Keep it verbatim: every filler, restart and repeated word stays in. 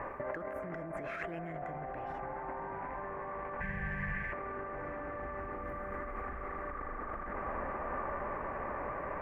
Dutzenden sich schlängelnden Bächen.